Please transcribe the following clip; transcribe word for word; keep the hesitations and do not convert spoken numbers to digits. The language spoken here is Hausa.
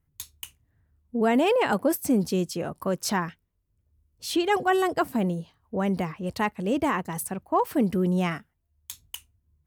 Wane ne Augustin Jeje Okocha? Shi ɗan ƙwallon ƙafa ne wanda ya taka leda a gasar kofin duniya.